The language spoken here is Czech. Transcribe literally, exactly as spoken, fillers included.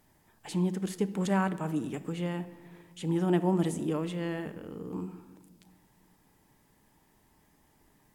A že mě to prostě pořád baví, jakože, že mě to nepomrzí, jo, že...